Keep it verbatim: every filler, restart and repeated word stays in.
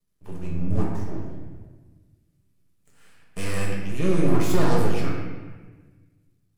believing more fully. And you yourself, as your